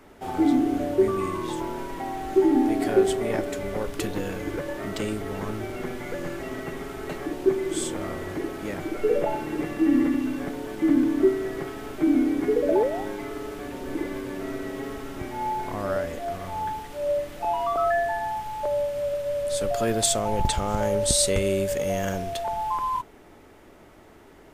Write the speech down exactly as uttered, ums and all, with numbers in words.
released because we have to warp to the day one. So yeah. Alright, um so play the Song of Time, save, and